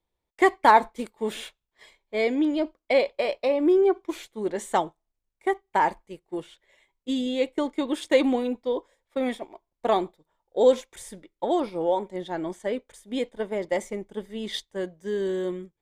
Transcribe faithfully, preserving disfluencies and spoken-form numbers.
catárticos. É a minha, é, é, é a minha postura, são catárticos. E aquilo que eu gostei muito foi mesmo, pronto, hoje percebi, hoje ou ontem, já não sei, percebi através dessa entrevista de,